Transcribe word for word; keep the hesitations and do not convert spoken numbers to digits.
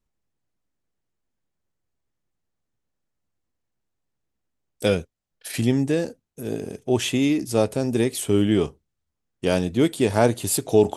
Evet. Filmde e, o şeyi zaten direkt söylüyor. Yani diyor ki herkesi korkut.